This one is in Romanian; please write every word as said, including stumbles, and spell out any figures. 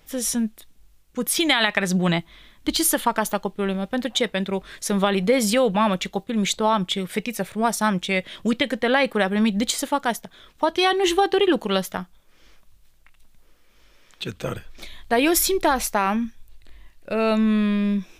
sunt puține alea care sunt bune. De ce să fac asta copilului meu? Pentru ce? Pentru să-mi validez eu, mamă, ce copil mișto am, ce fetiță frumoasă am, ce uite câte like-uri a primit. De ce să fac asta? Poate ea nu-și va dori lucrul ăsta. Ce tare. Dar eu simt asta um,